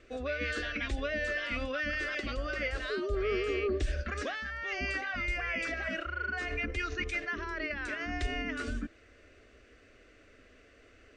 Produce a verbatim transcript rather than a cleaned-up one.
Reggae music in the area.